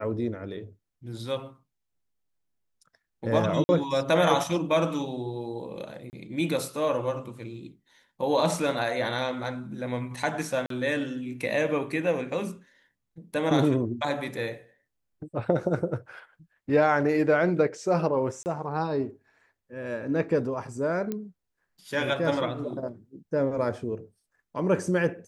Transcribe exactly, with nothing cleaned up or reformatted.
متعودين عليه. بالظبط. آه وبرضو عمرك تامر سمعت؟ عاشور برضو ميجا ستار برضو في ال... هو اصلا يعني عن- لما بنتحدث عن اللي هي الكآبة وكده والحزن، تامر عاشور واحد بيتقال. يعني إذا عندك سهرة والسهرة هاي آه، نكد وأحزان، شغل مكان تامر عاشور. شغلة تامر عاشور. عمرك سمعت